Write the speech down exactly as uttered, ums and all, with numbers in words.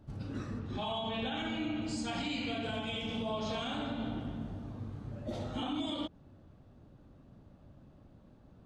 کاملا صحیح و دقیق باشند، اما